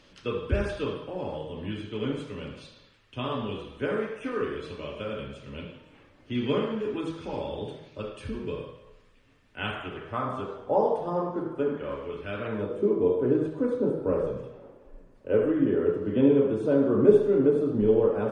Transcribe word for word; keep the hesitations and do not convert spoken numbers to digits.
The best of all the musical instruments. Tom was very curious about that instrument. He learned it was called a tuba. After the concert, all Tom could think of was having a tuba for his Christmas present. Every year, at the beginning of December, Mister and Missus Mueller asked